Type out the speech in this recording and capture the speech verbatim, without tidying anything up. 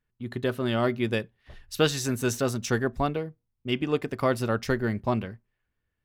you could definitely argue that, especially since this doesn't trigger plunder, maybe look at the cards that are triggering plunder.